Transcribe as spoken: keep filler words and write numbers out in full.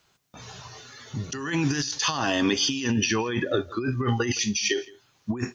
During this time he enjoyed a good relationship with